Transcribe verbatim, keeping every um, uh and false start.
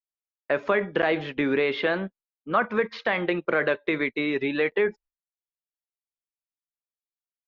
Effort drives duration, notwithstanding productivity related